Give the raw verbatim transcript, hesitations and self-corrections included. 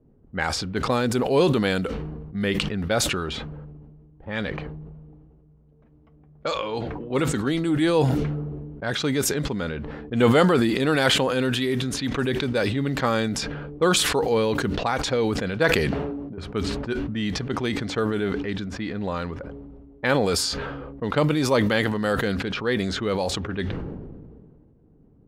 Massive declines in oil demand make investors panic. Uh-oh, what if the Green New Deal actually gets implemented? In November, the International Energy Agency predicted that humankind's thirst for oil could plateau within a decade. This puts the typically conservative agency in line with analysts from companies like Bank of America and Fitch Ratings, who have also predicted